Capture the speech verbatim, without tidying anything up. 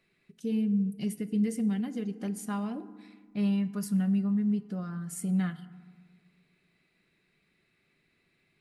Que mm, este fin de semana, y ahorita el sábado, eh, pues un amigo me invitó a cenar.